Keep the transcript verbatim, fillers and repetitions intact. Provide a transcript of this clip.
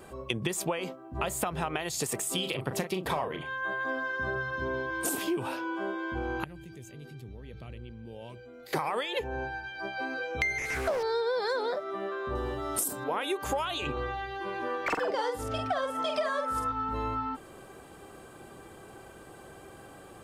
In this way, I somehow managed to succeed in protecting Kari. Phew. I don't think there's anything to worry about anymore. Kari? Why are you crying? Because, because, because...